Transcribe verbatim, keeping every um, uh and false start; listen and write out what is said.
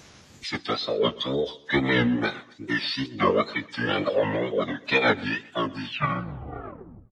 C'est à son retour que Nehemia décide de recruter un grand nombre de cavaliers indigènes.